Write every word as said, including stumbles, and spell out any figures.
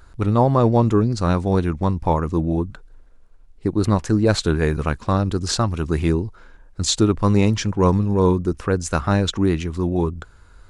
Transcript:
But in all my wanderings I avoided one part of the wood. It was not till yesterday that I climbed to the summit of the hill, and stood upon the ancient Roman road that threads the highest ridge of the wood.